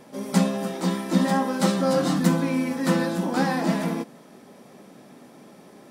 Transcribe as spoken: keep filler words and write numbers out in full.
Never supposed to be this way.